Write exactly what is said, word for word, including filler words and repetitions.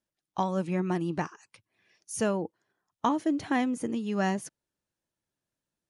all of your money back. So oftentimes in the U S,